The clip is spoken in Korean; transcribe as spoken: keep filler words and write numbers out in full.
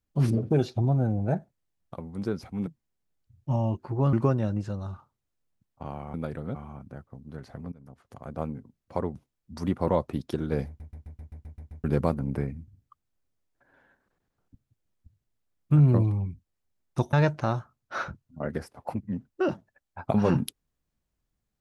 어, 문제를 잘못 냈는데? 아, 문제는 잘못 냈... 어, 그건 물건이 아니잖아. 아, 나 이러면? 아, 내가 그 문제를 잘못 냈나 보다. 아, 난 바로 물이 바로 앞에 있길래 그걸 내봤는데. 아, 그럼 음, 독하겠다. 알겠어. 한번